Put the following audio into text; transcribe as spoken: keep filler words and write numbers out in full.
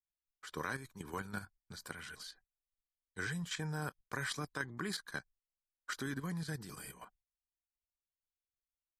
что Равик невольно насторожился. Женщина прошла так близко, что едва не задела его.